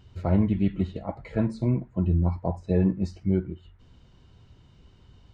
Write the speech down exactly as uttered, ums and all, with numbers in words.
Feingewebliche Abgrenzung von den Nachbarzellen ist möglich.